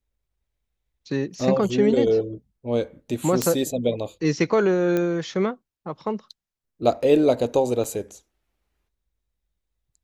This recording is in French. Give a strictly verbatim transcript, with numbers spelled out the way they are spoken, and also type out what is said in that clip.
C'est En cinquante-huit vue, minutes? euh, ouais, des Moi, ça. Fossés Saint-Bernard. Et c'est quoi le chemin à prendre? La L, la quatorze et la sept.